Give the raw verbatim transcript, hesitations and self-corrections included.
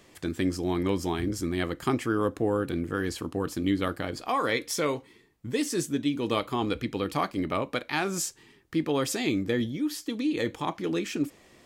and things along those lines. And they have a country report and various reports and news archives. All right, so this is the Deagle dot com that people are talking about. But as people are saying, there used to be a population